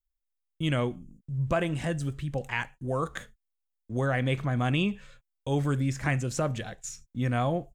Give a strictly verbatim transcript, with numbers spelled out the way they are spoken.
you know, butting heads with people at work where I make my money over these kinds of subjects, you know?